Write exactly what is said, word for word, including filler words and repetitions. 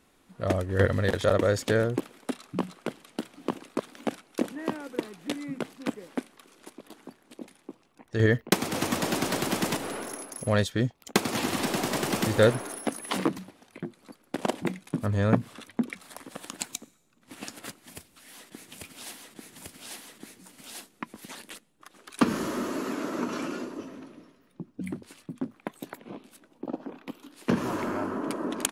Oh, you're right. I'm gonna get shot at by a scav. They're here. One H P. He's dead. I'm healing.